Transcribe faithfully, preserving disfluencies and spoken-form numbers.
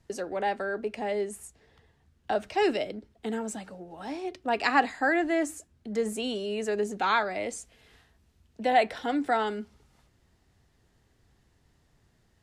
or whatever because of COVID. And I was like, what? Like, I had heard of this disease or this virus that had come from